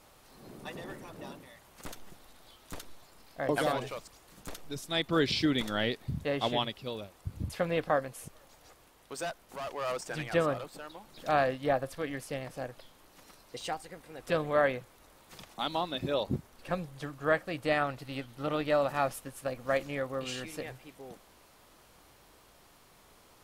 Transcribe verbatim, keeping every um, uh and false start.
I never come down here. All right, oh god. So the sniper is shooting, right? Yeah, he's I want to kill that. It's from the apartments. Was that right where I was standing Dylan. outside of Thermal? Uh, yeah, that's what you were standing outside of. The shots are coming from the Dylan, where are you? I'm on the hill. Come directly down to the little yellow house that's like right near where He's we were sitting. At people.